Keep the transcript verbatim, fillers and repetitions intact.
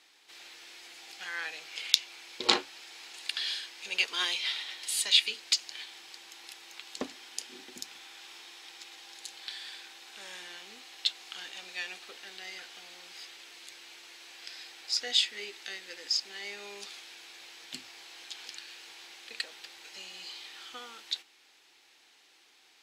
Alrighty. I'm gonna get my Seche Vite. And I am going to put a layer of Seche Vite over this nail. Pick up the heart.